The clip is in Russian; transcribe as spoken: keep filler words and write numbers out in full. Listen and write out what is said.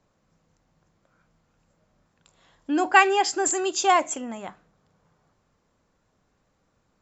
ну конечно замечательная